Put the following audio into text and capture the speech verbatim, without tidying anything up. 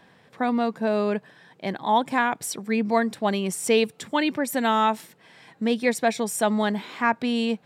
Promo code in all caps, reborn twenty, save twenty percent off. Make your special someone happy.